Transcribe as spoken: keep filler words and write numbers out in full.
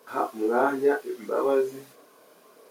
Ha umwanya imbabazi